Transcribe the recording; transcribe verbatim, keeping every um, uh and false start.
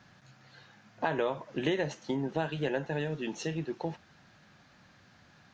Alors l'élastine varie à l'intérieur d'une série de conformations.